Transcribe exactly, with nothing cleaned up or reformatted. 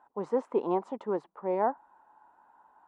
Was this the answer to his prayer?